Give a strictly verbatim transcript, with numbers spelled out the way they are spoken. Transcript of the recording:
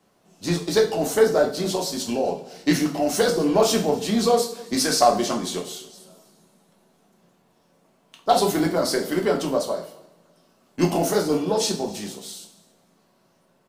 Jesus, he said, confess that Jesus is Lord. If you confess the Lordship of Jesus, he says salvation is yours. That's what Philippians said. Philippians two verse five. You confess the Lordship of Jesus.